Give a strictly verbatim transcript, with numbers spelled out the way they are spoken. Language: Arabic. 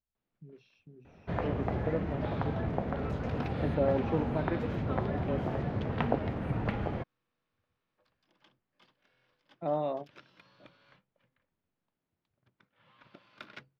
مش مش ثابت وكده، فممكن مثلا انت الشغل بتاعك ريفت فبتبقى ثابت عادي. اه